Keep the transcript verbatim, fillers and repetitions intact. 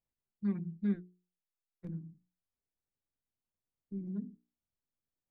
हम्म हम्म हम्म हम्म।